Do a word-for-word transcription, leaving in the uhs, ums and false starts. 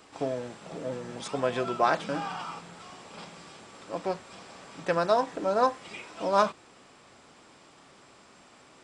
com, com os comandinhos do Batman, né? Opa, não tem mais não? Tem mais não? Vamos lá.